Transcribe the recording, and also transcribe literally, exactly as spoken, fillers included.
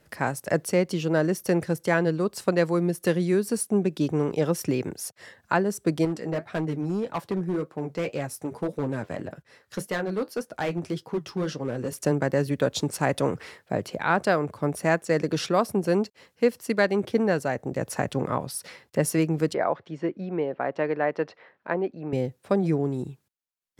Podcast erzählt die Journalistin Christiane Lutz von der wohl mysteriösesten Begegnung ihres Lebens. Alles beginnt in der Pandemie auf dem Höhepunkt der ersten Corona-Welle. Christiane Lutz ist eigentlich Kulturjournalistin bei der Süddeutschen Zeitung. Weil Theater und Konzertsäle geschlossen sind, hilft sie bei den Kinderseiten der Zeitung aus. Deswegen wird ihr auch diese E-Mail weitergeleitet, eine E-Mail von Joni.